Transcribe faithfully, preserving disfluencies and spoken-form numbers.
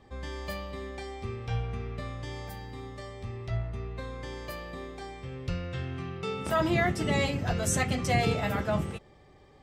So I'm here today on the second day at our Gulf Beach.